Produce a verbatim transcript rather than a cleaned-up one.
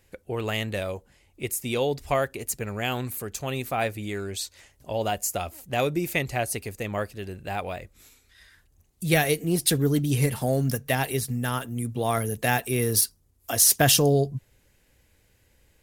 Orlando. It's the old park. It's been around for twenty-five years, all that stuff. That would be fantastic if they marketed it that way. Yeah, it needs to really be hit home that that is not Nublar, that that is a special